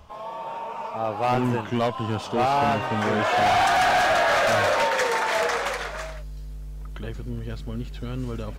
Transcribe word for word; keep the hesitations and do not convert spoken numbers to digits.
Ah, Wahnsinn. Unglaublicher Stoß von Wilson. Ja. Gleich wird man mich erstmal nicht hören, weil der auf